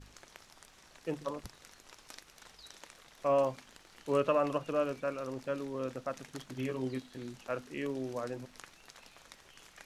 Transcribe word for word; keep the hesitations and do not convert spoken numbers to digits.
انت عملت. اه. وطبعا رحت بقى بتاع الالوميتال ودفعت فلوس كتير وجبت مش عارف ايه وبعدين.